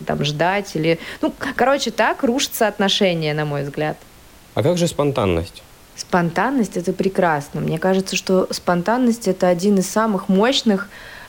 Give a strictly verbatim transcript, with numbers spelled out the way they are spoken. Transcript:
там ждать или... Ну, короче, так рушатся отношения, на мой взгляд. А как же спонтанность? Спонтанность – это прекрасно. Мне кажется, что спонтанность – это один из самых мощных